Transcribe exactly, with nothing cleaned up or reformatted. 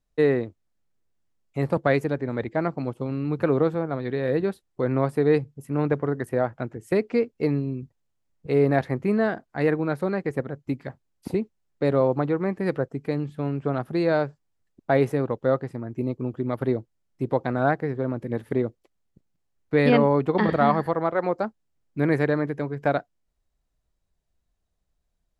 eh, en estos países latinoamericanos, como son muy calurosos, la mayoría de ellos, pues no se ve, es no un deporte que se da bastante. Sé que en, en Argentina hay algunas zonas que se practica, ¿sí? Pero mayormente se practica en son zonas frías, países europeos que se mantienen con un clima frío, tipo Canadá, que se suele mantener frío. Y en- Pero yo como trabajo de Ajá. forma remota, no necesariamente tengo que estar